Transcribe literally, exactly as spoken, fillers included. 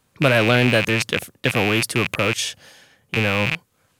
but I learned that there's diff- different ways to approach, you know,